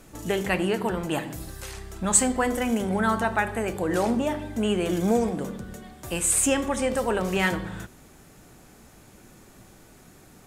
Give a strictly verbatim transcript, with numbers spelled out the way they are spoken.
del Caribe colombiano. No se encuentra en ninguna otra parte de Colombia ni del mundo. Es cien por ciento colombiano.